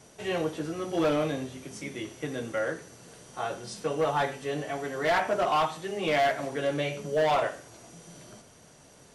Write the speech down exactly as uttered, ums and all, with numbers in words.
Hydrogen, which is in the balloon, and as you can see, the Hindenburg. Uh, this is filled with hydrogen, and we're going to react with the oxygen in the air, and we're going to make water.